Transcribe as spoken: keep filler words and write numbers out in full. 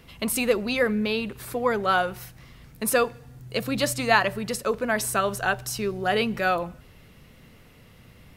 and see that we are made for love. And so if we just do that, if we just open ourselves up to letting go